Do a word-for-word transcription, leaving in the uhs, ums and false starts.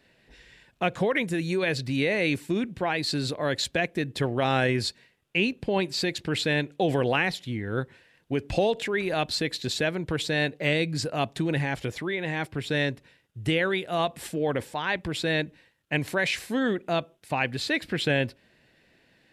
According to the U S D A, food prices are expected to rise eight point six percent over last year, with poultry up six to seven percent, eggs up two point five to three point five percent, dairy up four to five percent, and fresh fruit up five to six percent.